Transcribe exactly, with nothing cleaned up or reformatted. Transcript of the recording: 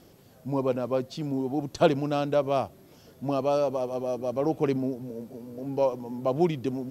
mwe bana bakimu obutale munandaba mwe abalokole babulidde